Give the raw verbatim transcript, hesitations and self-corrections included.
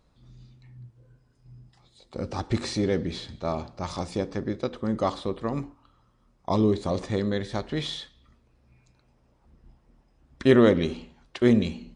დაფიქსირების და დახასიათებით და თქვენ გახსოვთ რომ ალოის ალცჰაიმერისათვის პირველი ტვინი